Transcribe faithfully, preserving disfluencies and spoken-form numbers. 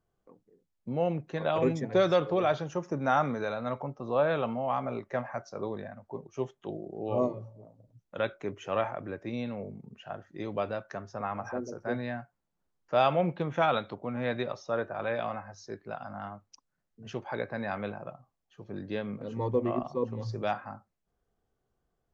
ممكن، او تقدر تقول عشان شفت ابن عمي ده، لان انا كنت صغير لما هو عمل الكام حادثه دول يعني، وشفته وهو ركب شرايح ابلاتين ومش عارف ايه، وبعدها بكام سنه عمل حادثه ثانيه. فممكن فعلا تكون هي دي اثرت عليا، وانا حسيت لا انا اشوف حاجه ثانيه اعملها بقى، اشوف الجيم، الموضوع بيجيب صدمه، اشوف سباحه.